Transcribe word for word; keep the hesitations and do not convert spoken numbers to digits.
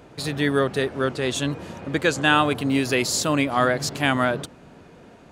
sixty degree rota rotation, because now we can use a Sony R X camera.